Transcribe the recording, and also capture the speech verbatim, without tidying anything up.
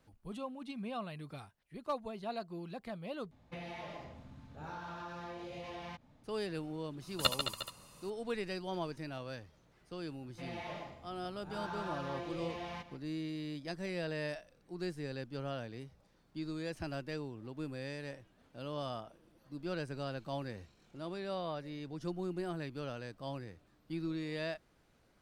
ဗိုလ်ချုပ်မှူးကြီးမင်းအောင်လှိုင်တို့ကရွေးကောက်ပွဲရလဒ်ကိုလက်ခံမယ်လို့စိုးရိမ်လို့မရှိပါဘူးသူဥပဒေတိုင်းသွားမှာပဲထင်တာပဲစိုးရိမ်မှုမရှိဘူးအာဏာလွှဲပြောင်းပေးမှာတော့ကိုလိုကိုဒီရခိုင်ရလည်းဥသိစေရလည်းပြောထားတယ်လေပြည်သူရဲ့ဆန္ဒတဲကိုလုပ်ပေးမယ်တဲ့အဲ့တော့သူပြောတဲ့စကားလည်းကောင်းတယ်နောက်ပြီးတော့ဒီဗိုလ်ချုပ်မှူးကြီးမင်းအောင်လှိုင်ပြောတာလည်းကောင်းတယ်ပြည်သူတွေရဲ့